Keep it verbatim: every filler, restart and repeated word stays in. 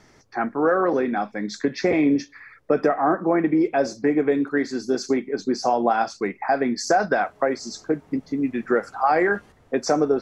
temporarily. Now things could change, but there aren't going to be as big of increases this week as we saw last week. Having said that, prices could continue to drift higher at some of those